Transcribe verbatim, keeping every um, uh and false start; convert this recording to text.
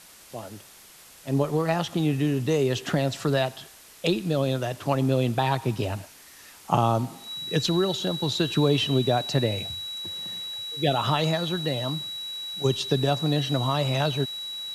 fund. And what we're asking you to do today is transfer that eight million of that twenty million back again. Um, it's a real simple situation we got today. We've got a high hazard dam, which the definition of high hazard